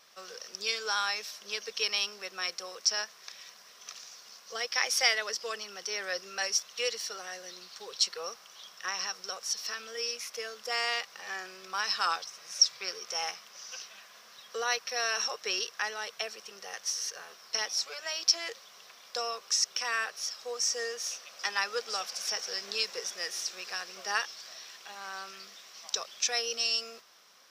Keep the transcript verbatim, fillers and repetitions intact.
New life, new beginning with my daughter. Like I said, I was born in Madeira, the most beautiful island in Portugal. I have lots of family still there, and my heart is really there. Like a hobby, I like everything that's uh, pets related, dogs, cats, horses, and I would love to settle a new business regarding that. Um, dog training,